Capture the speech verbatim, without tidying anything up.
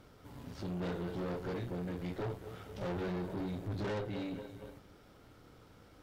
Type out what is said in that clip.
સુંદર રજૂઆત કરી બંને ગીતો. હવે કોઈ ગુજરાતી